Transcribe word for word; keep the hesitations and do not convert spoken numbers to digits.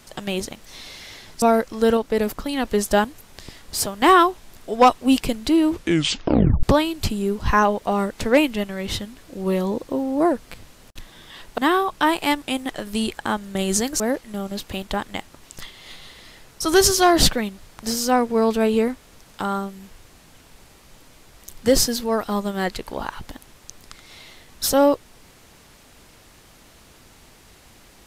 amazing. So our little bit of cleanup is done. So now, what we can do is explain to you how our terrain generation will work. Now I am in the amazing software known as paint dot net. So this is our screen. This is our world right here. Um, this is where all the magic will happen. So